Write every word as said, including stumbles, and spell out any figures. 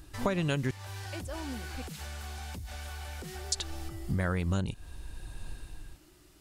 quite an under... It's only a picture. Marry money.